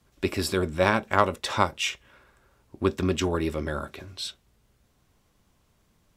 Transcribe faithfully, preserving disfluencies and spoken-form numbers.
because they're that out of touch with the majority of Americans.